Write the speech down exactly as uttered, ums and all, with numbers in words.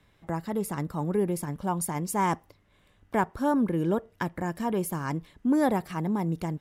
ราคาโดยสารของเรือโดยสารคลองแสนแสบปรับเพิ่มหรือลดอัตราค่าโดยสารเมื่อราคาน้ำมันมีการ